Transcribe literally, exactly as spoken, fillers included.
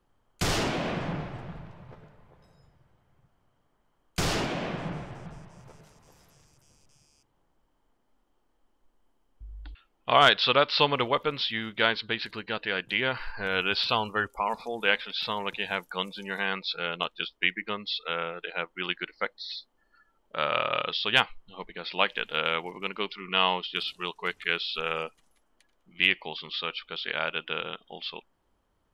Alright, so that's some of the weapons. You guys basically got the idea. Uh, they sound very powerful. They actually sound like you have guns in your hands, uh, not just B B guns. Uh, they have really good effects. Uh, so yeah, I hope you guys liked it. Uh, what we're going to go through now is just real quick is uh, vehicles and such, because they added uh, also